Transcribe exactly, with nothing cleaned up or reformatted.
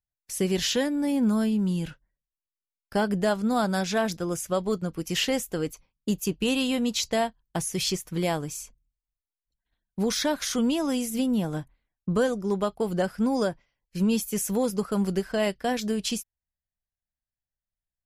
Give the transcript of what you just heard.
в совершенно иной мир. Как давно она жаждала свободно путешествовать, и теперь ее мечта осуществлялась. В ушах шумело и звенело. Белл глубоко вдохнула, вместе с воздухом вдыхая каждую частицу.